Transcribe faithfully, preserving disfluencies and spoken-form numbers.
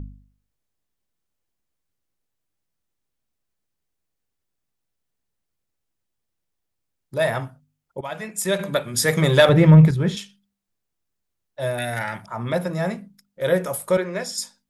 لا يا عم. وبعدين سيبك ب- سيبك من اللعبه دي، مونكيز وش. آه عامه يعني قرايه افكار الناس